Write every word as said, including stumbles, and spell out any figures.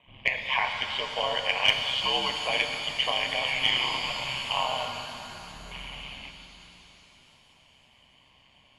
fantastic so far, and I'm so excited to keep trying out new um,